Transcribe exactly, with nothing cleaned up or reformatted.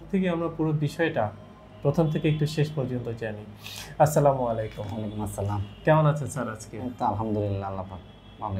থেকে আমরা পুরো বিষয়টা প্রথম থেকে একটু শেষ পর্যন্ত জানি। আসসালামু আলাইকুম। ওয়ালাইকুম আসসালাম। কেমন আছেন স্যার আজকে? তো আলহামদুলিল্লাহ আল্লাহ পাক ভালো।